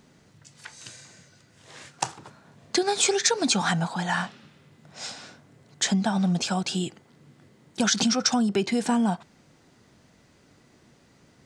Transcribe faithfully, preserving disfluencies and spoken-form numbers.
丁丹去了这么久还没回来，陈道那么挑剔，要是听说创意被推翻了，